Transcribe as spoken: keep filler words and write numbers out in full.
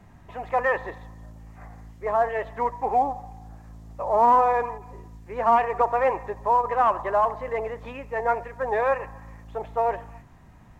som skal løses. Vi har stort behov, og vi har gått og ventet på gravetillatelse i lengre tid. En entreprenør som står